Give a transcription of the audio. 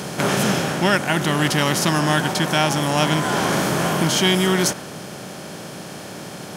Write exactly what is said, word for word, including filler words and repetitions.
We're at Outdoor Retailer Summer Market two thousand eleven, and Shane, you were just